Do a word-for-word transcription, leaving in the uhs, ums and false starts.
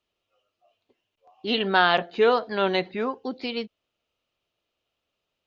Il marchio non è più utilizzato.